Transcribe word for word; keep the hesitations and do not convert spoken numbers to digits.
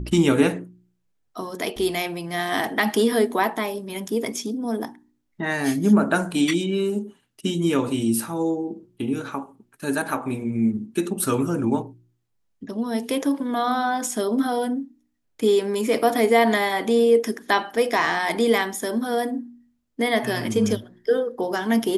Thi nhiều thế? Ồ, tại kỳ này mình à, đăng ký hơi quá tay, mình đăng ký tận chín môn lận. À, nhưng mà đăng ký thi nhiều thì sau kiểu như học thời gian học mình kết thúc sớm hơn đúng không? Đúng rồi, kết thúc nó sớm hơn thì mình sẽ có thời gian là đi thực tập với cả đi làm sớm hơn. Nên là thường ở trên trường Ừ. cứ cố gắng đăng ký